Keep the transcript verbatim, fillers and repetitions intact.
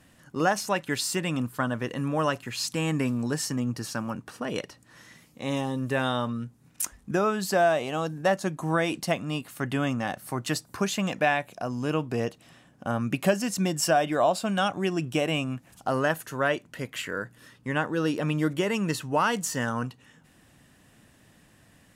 less like you're sitting in front of it and more like you're standing listening to someone play it. And um, those, uh, you know, that's a great technique for doing that, for just pushing it back a little bit. Um, because it's mid-side, you're also not really getting a left-right picture. You're not really, I mean, you're getting this wide sound,